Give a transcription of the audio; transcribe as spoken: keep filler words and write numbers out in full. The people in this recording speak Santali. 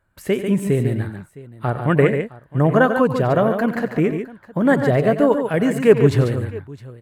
ᱥᱮᱡ ᱤᱧ ᱥᱮᱱ ᱮᱱᱟ ᱟᱨ ᱚᱸᱰᱮ ᱱᱚᱝᱨᱟ ᱠᱚ ᱡᱟᱣᱨᱟ ᱟᱠᱟᱱ ᱠᱷᱟᱹᱛᱤᱨ ᱚᱱᱟ ᱡᱟᱭᱜᱟ ᱫᱚ ᱟᱹᱲᱤᱥ ᱜᱮ ᱵᱩᱡᱷᱟᱹᱣ ᱮᱱᱟ ᱾